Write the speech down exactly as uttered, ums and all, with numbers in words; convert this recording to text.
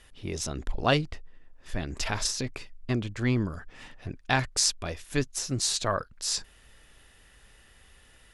He is unpolite, fantastic, and a dreamer, and acts by fits and starts.